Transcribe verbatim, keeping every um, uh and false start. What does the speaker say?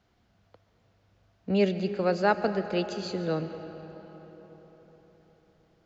мир дикого запада третий сезон